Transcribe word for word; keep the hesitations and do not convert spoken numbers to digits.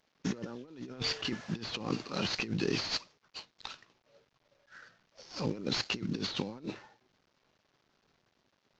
but I'm gonna just skip this one. I'll skip this. I'm gonna skip this one.